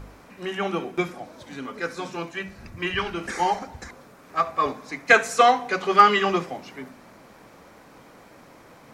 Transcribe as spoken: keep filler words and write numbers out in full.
millions d'euros, de francs, excusez-moi, quatre cent soixante-huit millions de francs. Ah, pardon, c'est quatre cent quatre-vingts millions de francs. Je fais...